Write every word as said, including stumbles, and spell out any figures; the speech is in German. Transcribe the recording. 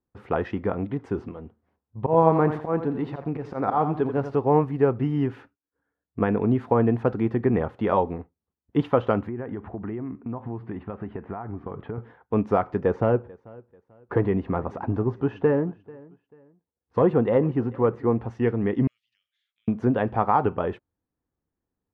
Fleischige Anglizismen. Boah, mein Freund und ich hatten gestern Abend im Restaurant wieder Beef. Meine Uni-Freundin verdrehte genervt die Augen. Ich verstand weder ihr Problem, noch wusste ich, was ich jetzt sagen sollte, und sagte deshalb, könnt ihr nicht mal was anderes bestellen? Solche und ähnliche Situationen passieren mir immer und sind ein Paradebeispiel